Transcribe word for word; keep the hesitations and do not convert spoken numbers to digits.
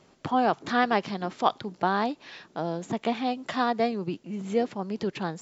point of time I can afford to buy a second hand car then it will be easier for me to transfer